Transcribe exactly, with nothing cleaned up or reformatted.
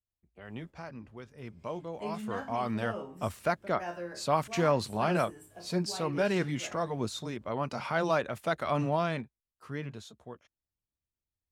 Their new patent with a BOGO they offer on their Effecca soft gels lineup. Since so many of you struggle with sleep, I want to highlight Effecca Unwind, created to support